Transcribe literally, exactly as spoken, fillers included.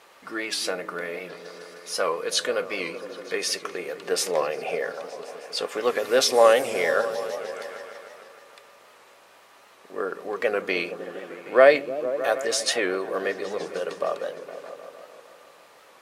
degrees centigrade. So it's going to be basically at this line here. So if we look at this line here, we're, we're going to be right at this two, or maybe a little bit above it.